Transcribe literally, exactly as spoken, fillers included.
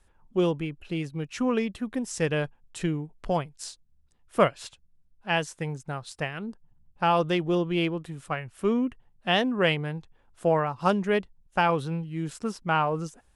will be pleased maturely to consider two points. First, as things now stand, how they will be able to find food and raiment for a hundred thousand useless mouths